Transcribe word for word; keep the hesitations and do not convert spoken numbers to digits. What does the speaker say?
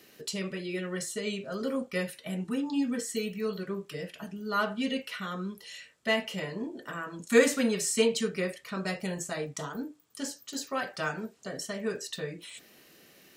September, you're going to receive a little gift, and when you receive your little gift, I'd love you to come back in. Um, first, when you've sent your gift, come back in and say done. Just, just write done. Don't say who it's to.